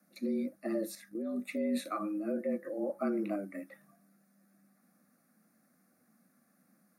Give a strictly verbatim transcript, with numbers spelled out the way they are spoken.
as wheelchairs are loaded or unloaded.